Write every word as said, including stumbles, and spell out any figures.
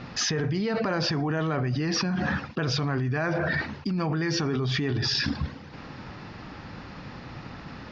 servía para asegurar la belleza, personalidad y nobleza de los fieles.